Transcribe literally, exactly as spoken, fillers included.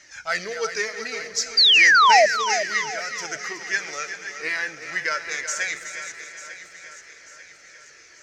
I know what that means. And thankfully we got to the Cook Inlet and we got back safe.